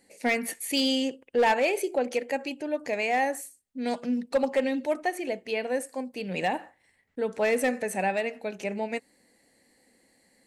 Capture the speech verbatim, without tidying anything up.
Friends, si la ves y cualquier capítulo que veas, no, como que no importa si le pierdes continuidad, lo puedes empezar a ver en cualquier momento.